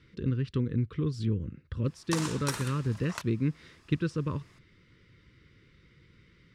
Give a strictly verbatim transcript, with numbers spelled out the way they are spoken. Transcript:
in Richtung Inklusion. Trotzdem oder gerade deswegen gibt es aber auch